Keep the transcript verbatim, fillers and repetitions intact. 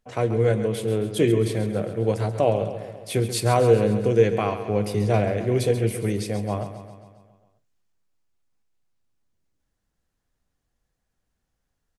他永远都是最优先的。如果他到了，就其他的人都得把活停下来，优先去处理鲜花。